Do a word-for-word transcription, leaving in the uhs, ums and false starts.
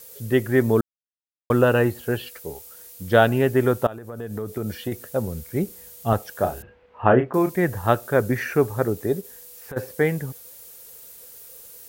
Degree মোল্লারাই শ্রেষ্ঠ, জানিয়ে দিল তালেবানের নতুন শিক্ষামন্ত্রী আজকাল। হাইকোর্টে ধাক্কা বিশ্বভারতীর, সাসপেন্ড